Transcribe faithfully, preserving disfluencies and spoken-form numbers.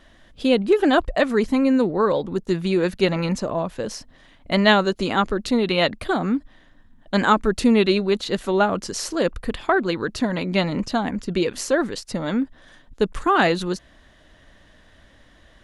He had given up everything in the world with the view of getting into office, and now that the opportunity had come, an opportunity which, if allowed to slip, could hardly return again in time to be of service to him, the prize was